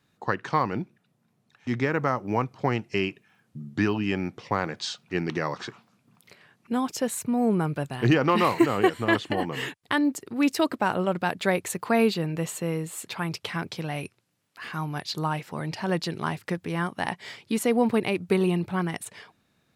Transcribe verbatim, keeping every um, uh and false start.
quite common, you get about one point eight billion planets in the galaxy. Not a small number then. Yeah, no, no, no, yeah, not a small number. And we talk about a lot about Drake's equation. This is trying to calculate how much life or intelligent life could be out there. You say one point eight billion planets.